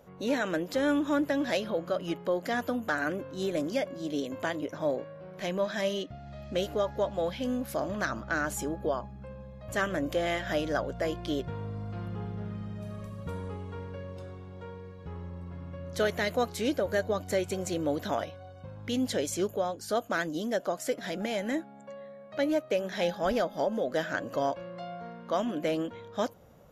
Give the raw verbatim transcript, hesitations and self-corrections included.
以下文章刊登喺《號角月報》加東版二零一二年八月號，題目係美國國務卿訪南亞小國，撰文嘅係劉帝傑。在大國主導嘅國際政治舞台，邊陲小國所扮演嘅角色係咩呢？不一定係可有可無嘅閒角，講唔定可